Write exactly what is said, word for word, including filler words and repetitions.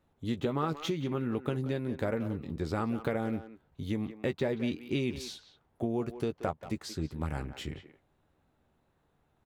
یہ جماعت چھِ یمن لُکن ہٕنٛدٮ۪ن گرن ہُنٛد انتظام کران یم ایچ آئی وی ایڈز، کوڑھ تہٕ تپدق سۭتۍ مران چھِ۔